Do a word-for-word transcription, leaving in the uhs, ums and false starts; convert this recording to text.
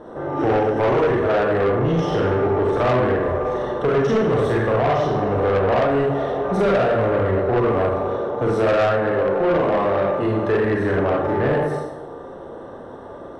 Po valori trajanja uniščanja bo pozdravljeni, torej čudno svetovaši bomo darovali za Rajnova Horvat, za Rajnega Horvana in Terezijo Martinec,